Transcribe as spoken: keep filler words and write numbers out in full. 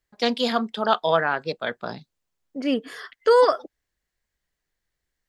हैं कि हम थोड़ा और आगे बढ़ पाएँ। जी, तो